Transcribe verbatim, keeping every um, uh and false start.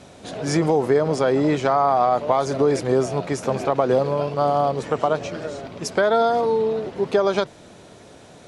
Desenvolvemos aí já há quase dois meses no que estamos trabalhando na, nos preparativos. Espera o, o que ela já